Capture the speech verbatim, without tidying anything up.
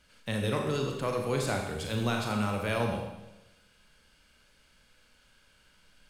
And they don't really look to other voice actors unless I'm not available.